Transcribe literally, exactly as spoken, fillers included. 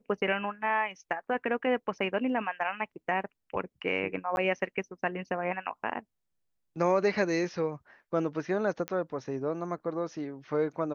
pusieron una estatua, creo que de Poseidón, y la mandaron a quitar porque no vaya a ser que sus aliens se vayan a enojar. No, deja de eso. Cuando pusieron la estatua de Poseidón, no me acuerdo si fue cuando